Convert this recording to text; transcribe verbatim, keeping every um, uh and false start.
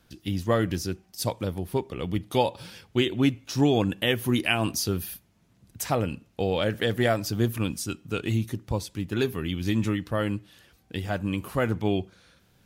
he's rode as a top-level footballer. We'd got we we'd drawn every ounce of talent or every ounce of influence that, that he could possibly deliver. He was injury-prone. He had an incredible